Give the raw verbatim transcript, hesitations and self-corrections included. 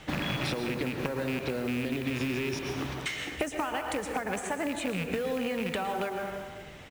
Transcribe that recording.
So we can prevent uh, many diseases. His product is part of a seventy-two billion dollars